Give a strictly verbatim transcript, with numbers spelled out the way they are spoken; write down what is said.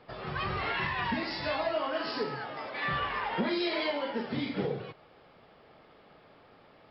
Listen, hold on, listen. We in here with the people.